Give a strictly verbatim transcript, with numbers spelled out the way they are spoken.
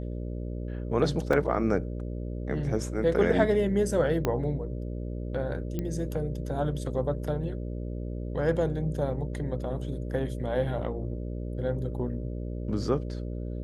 وناس مختلفة عنك، يعني مم. بتحس ان هي انت كل حاجة غريب. ليها ميزة وعيب عموما. فدي ميزتها إن أنت بتتعلم ثقافات تانية، وعيبها إن أنت ممكن ما تعرفش تتكيف معاها أو الكلام ده كله. بالظبط.